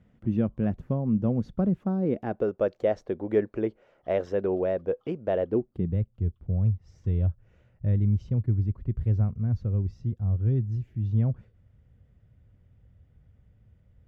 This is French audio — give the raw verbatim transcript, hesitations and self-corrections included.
plusieurs plateformes, dont Spotify, Apple Podcast, Google Play, R Z O Web et balado québec point c a. Euh, l'émission que vous écoutez présentement sera aussi en rediffusion